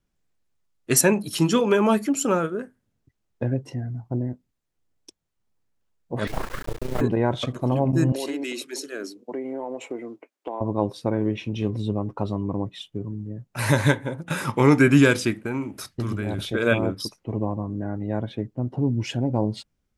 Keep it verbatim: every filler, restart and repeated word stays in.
E sen ikinci olmaya mahkumsun abi. Evet yani hani of, Ya ben de bu gerçekten ama kulüpte bir şey Mourinho, değişmesi lazım. Mourinho ama sözüm tuttu abi, Galatasaray'a beşinci yıldızı ben kazandırmak istiyorum diye. Onu dedi gerçekten Dedi tutturdu herif. gerçekten, Helal evet, olsun. tutturdu adam yani gerçekten. Tabii bu sene Galatasaray